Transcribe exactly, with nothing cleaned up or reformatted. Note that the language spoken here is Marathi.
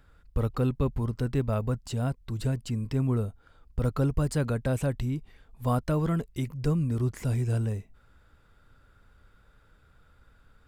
प्रकल्प पूर्ततेबाबतच्या तुझ्या चिंतेमुळं प्रकल्पाच्या गटासाठी वातावरण एकदम निरुत्साही झालंय.